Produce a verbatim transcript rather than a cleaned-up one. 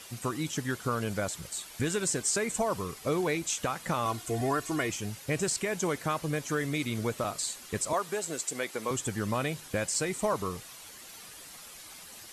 for each of your current investments. Visit us at safe harbor o h dot com for more information and to schedule a complimentary meeting with us. It's our business to make the most of your money. That's Safe Harbor.